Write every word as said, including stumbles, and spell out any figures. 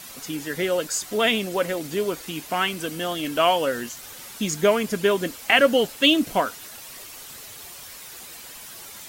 teaser. He'll explain what he'll do if he finds a million dollars. He's going to build an edible theme park.